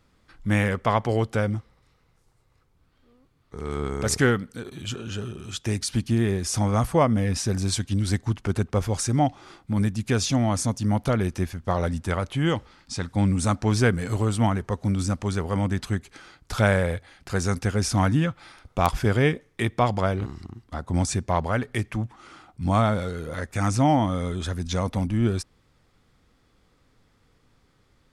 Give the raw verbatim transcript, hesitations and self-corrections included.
Mais par rapport au thème. Euh... Parce que, je, je, je t'ai expliqué cent vingt fois, mais celles et ceux qui nous écoutent, peut-être pas forcément. Mon éducation sentimentale a été faite par la littérature, celle qu'on nous imposait, mais heureusement, à l'époque, on nous imposait vraiment des trucs très, très intéressants à lire, par Ferré et par Brel. Mmh. À commencer par Brel et tout. Moi, euh, à quinze ans, euh, j'avais déjà entendu... Euh,